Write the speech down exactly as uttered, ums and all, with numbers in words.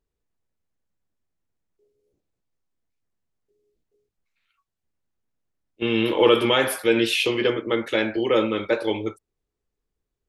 Mm, oder du meinst, wenn ich schon wieder mit meinem kleinen Bruder in meinem Bett rumhüpfe?